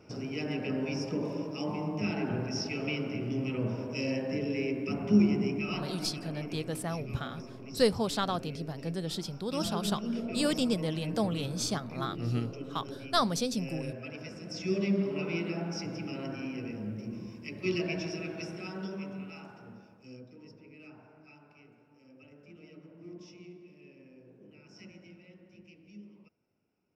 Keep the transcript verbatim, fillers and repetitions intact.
Negli anni abbiamo visto aumentare progressivamente il numero delle pattuglie dei cavalli。我们预期可能跌个三五趴，最后杀到跌停板，跟这个事情多多少少也有一点点的联动联想啦。嗯、好，那我们先请古雨。